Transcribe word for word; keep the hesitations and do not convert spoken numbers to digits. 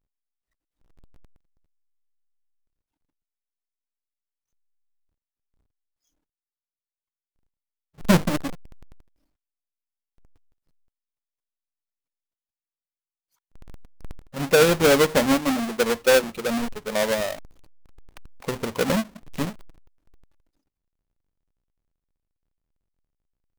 انت ايه الرياضات عموما اللي جربتها قبل كده ان انت تلعبها؟ كرة القدم؟